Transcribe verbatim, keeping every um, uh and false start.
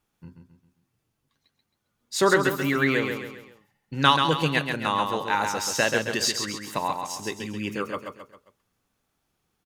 sort of the theory of not looking at the novel as a set of discrete thoughts that you either